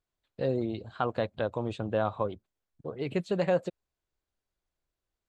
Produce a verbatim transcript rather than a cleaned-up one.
এই হালকা একটা কমিশন দেওয়া হয়। তো এক্ষেত্রে দেখা যাচ্ছে